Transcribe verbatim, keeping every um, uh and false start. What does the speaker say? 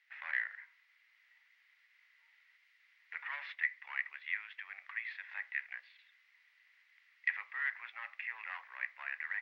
Fire. The cross-stick point was used to increase effectiveness. If a bird was not killed outright by a direct